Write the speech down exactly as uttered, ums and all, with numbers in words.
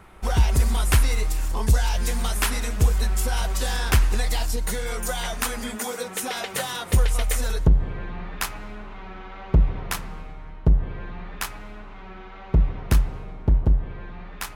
Riding in my city, I'm riding in my city with the top down. And I got your girl riding with me with the top down. First I tell her